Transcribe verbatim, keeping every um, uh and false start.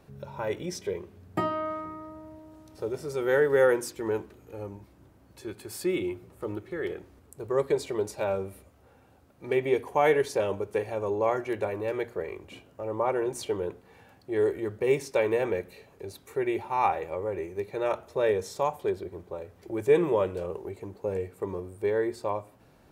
a high E string. So this is a very rare instrument um, to, to see from the period. The Baroque instruments have maybe a quieter sound, but they have a larger dynamic range. On a modern instrument, your, your bass dynamic is pretty high already. They cannot play as softly as we can play. Within one note, we can play from a very soft